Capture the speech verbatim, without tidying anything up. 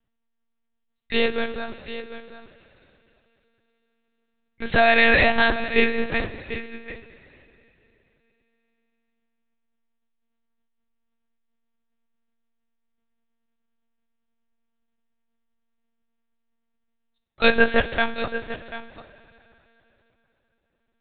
Sí, es verdad, sí, es verdad. No saber, ajá, sí, sí, sí, sí, sí. Puedes hacer trampa, puedes hacer trampa.